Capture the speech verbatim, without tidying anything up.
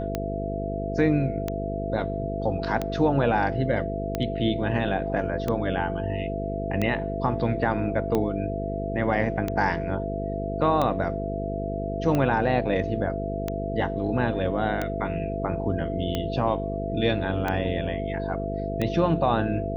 ซึ่งแบบผมคัดช่วงเวลาที่แบบพีคๆมาให้แล้วแต่ละช่วงเวลามาให้อันเนี้ยความทรงจำการ์ตูนในวัยต่างๆเนาะก็แบบช่วงเวลาแรกเลยที่แบบอยากรู้มากเลยว่าฝั่งฝั่งคุณมีชอบเรื่องอะไรอะไรอย่างเงี้ยครับในช่วงตอน